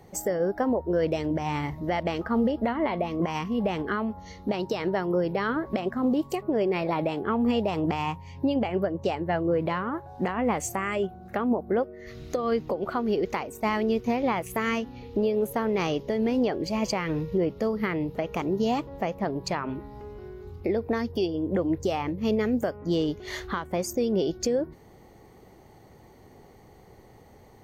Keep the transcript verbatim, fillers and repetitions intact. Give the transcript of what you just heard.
Sự có một người đàn bà và bạn không biết đó là đàn bà hay đàn ông. Bạn chạm vào người đó, bạn không biết chắc người này là đàn ông hay đàn bà, nhưng bạn vẫn chạm vào người đó. Đó là sai. Có một lúc tôi cũng không hiểu tại sao như thế là sai, nhưng sau này tôi mới nhận ra rằng người tu hành phải cảnh giác, phải thận trọng. Lúc nói chuyện, đụng chạm hay nắm vật gì, họ phải suy nghĩ trước.